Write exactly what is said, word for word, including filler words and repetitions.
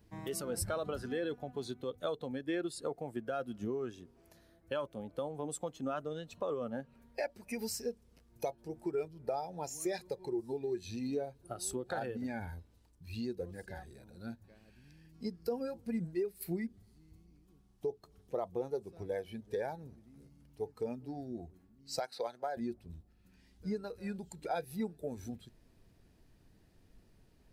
Esse é o Escala Brasileira e o compositor Elton Medeiros é o convidado de hoje. Elton, então vamos continuar de onde a gente parou, né? É porque você está procurando dar uma certa cronologia à sua carreira, à minha vida, à minha carreira, né? Então eu primeiro fui para a banda do Colégio Interno, tocando saxofone barítono. E, no, e no, havia um conjunto